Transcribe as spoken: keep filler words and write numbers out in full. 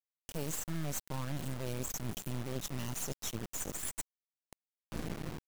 Kaysen was born and raised in Cambridge, Massachusetts.